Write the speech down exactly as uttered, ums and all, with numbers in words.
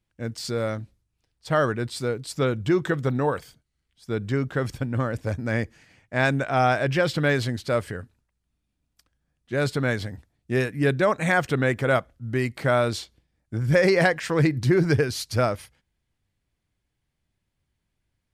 It's uh, it's Harvard. It's the it's the Duke of the North. It's the Duke of the North, and they and uh, just amazing stuff here. Just amazing. You you don't have to make it up because they actually do this stuff.